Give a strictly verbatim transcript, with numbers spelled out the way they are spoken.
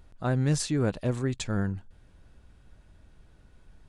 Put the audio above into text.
I miss you at every turn.